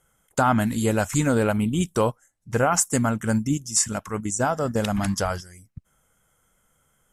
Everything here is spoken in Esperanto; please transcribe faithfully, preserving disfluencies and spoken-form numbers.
Tamen je la fino de la milito draste malgrandiĝis la provizado de la manĝaĵoj.